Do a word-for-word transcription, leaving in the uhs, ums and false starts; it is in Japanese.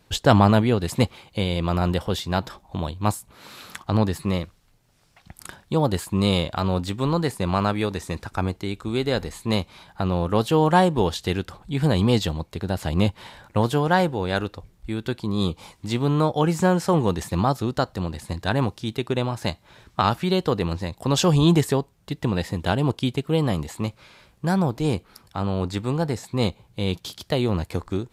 した学びをですね、えー、学んでほしいなと思います。あのですね、要はですね、あの自分のですね、学びをですね、高めていく上ではですね、あの路上ライブをしているというふうなイメージを持ってくださいね。路上ライブをやるというときに、自分のオリジナルソングをですね、まず歌ってもですね、誰も聞いてくれません。まあ、アフィリエイトでもですね、この商品いいですよって言ってもですね、誰も聞いてくれないんですね。なので、あの、自分がですね、えー、聞きたいような曲、